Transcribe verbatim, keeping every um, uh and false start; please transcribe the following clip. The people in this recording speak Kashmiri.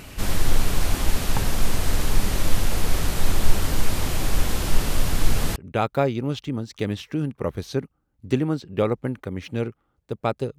ڈھاکہ یونیورسٹی منٛز کیمسٹری ہٕنٛدۍ پروفیسر، دِلہِ منٛز ڈویلپمنٹ کمشنر تہٕ پتہٕ